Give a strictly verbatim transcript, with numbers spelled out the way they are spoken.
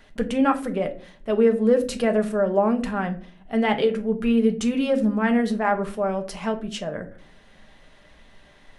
But do not forget that we have lived together for a long time, and that it will be the duty of the miners of Aberfoyle to help each other.